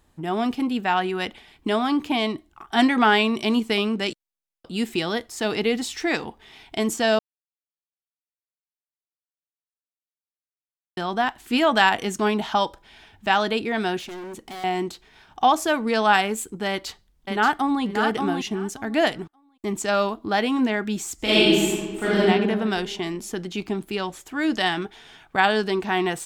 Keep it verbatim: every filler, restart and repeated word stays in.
No one can devalue it. No one can undermine anything that you feel it. So it is true. And so feel that, feel that is going to help validate your emotions, and also realize that not only good emotions are good. And so letting there be space for the negative emotions so that you can feel through them rather than kind of